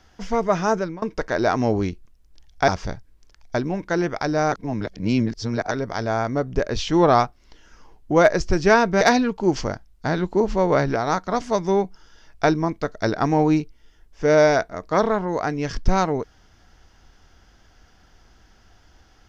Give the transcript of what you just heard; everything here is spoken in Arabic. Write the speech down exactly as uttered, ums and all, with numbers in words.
رفض هذا المنطق الأموي المنقلب على المنقلب على مبدأ الشورى، واستجاب أهل الكوفة أهل الكوفة وأهل العراق رفضوا المنطق الأموي، فقرروا أن يختاروا